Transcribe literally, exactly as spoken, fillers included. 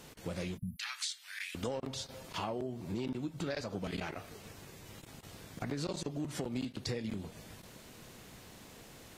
whether you tax, you don't, how, nini, tunaweza kubaliana. But it's also good for me to tell you